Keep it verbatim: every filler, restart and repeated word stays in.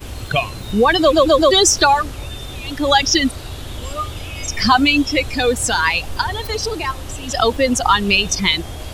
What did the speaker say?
One of the largest Star Wars collections is coming to Kosai. Unofficial Galaxies opens on May tenth.